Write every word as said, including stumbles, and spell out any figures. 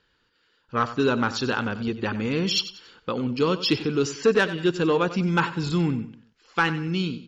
رفته در مسجد اموی دمشق و اونجا چهل و سه دقیقه تلاوتی محزون، فنی